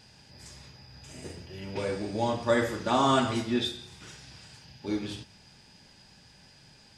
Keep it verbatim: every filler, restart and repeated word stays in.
Anyway, we want to pray for Don. He just, we was